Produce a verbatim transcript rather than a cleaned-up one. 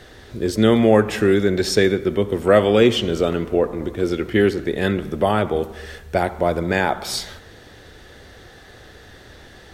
is no more true than to say that the book of Revelation is unimportant because it appears at the end of the Bible, backed by the maps